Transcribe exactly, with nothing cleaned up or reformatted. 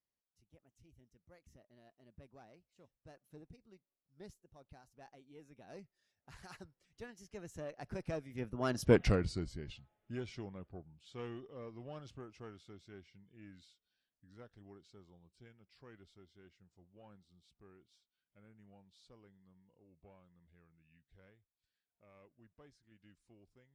to get my teeth into Brexit in a in a big way. Sure. But for the people who missed the podcast about eight years ago, um, do you want to just give us a, a quick overview of the Wine and Spirit Trade Association? Yeah, sure, no problem. So uh, the Wine and Spirit Trade Association is exactly what it says on the tin, a trade association for wines and spirits and anyone selling them or buying them here in the U K. Uh, we basically do four things.